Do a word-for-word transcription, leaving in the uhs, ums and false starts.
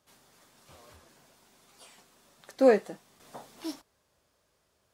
Кто это?